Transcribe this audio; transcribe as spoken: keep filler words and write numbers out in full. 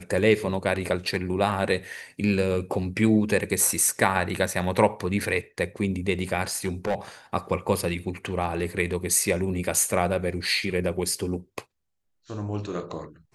telefono, carica il cellulare, il computer che si scarica, siamo troppo di fretta e quindi dedicarsi un po' a qualcosa di culturale credo che sia l'unica strada per uscire da questo loop. Sono molto d'accordo.